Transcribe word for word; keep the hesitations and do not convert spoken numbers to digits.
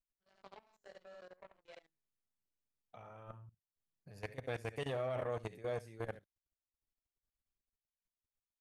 cero colombiano. Ah, pensé que pensé que llevaba arroz y te iba a decir, ver,